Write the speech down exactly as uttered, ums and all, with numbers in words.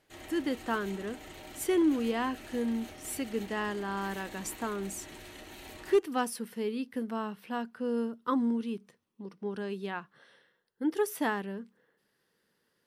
atât de tandră, se înmuia când se gândea la Ragastans. Cât va suferi când va afla că am murit, murmură ea. Într-o seară,